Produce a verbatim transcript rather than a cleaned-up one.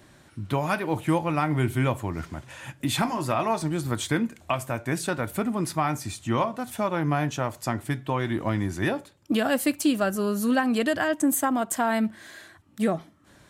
Da hat er auch jahrelang Wildwilder-Fotos gemacht. Ich habe auch alles, ein bisschen was stimmt, als das das Jahr, das fünfundzwanzigste Jahr, das Fördergemeinschaft Sankt Vith organisiert. Ja, effektiv. Also so lange jedes alt in Summertime. Ja.